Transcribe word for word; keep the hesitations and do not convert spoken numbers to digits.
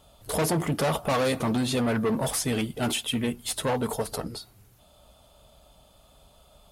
Trois ans plus tard paraît un deuxième album hors-série intitulé Histoire de Crostons.